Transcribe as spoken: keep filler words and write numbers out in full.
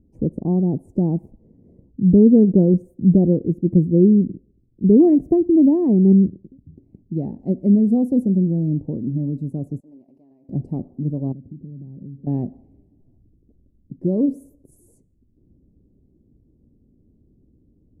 with all that stuff, those are ghosts that are, it's because they, they weren't expecting to die. And then, yeah. And, and there's also something really important here, which is also something, again, I, I talk with a lot of people about, is that ghosts